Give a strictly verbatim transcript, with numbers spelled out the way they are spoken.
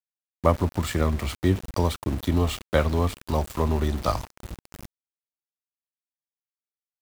va proporcionar un respir a les contínues pèrdues en el front oriental.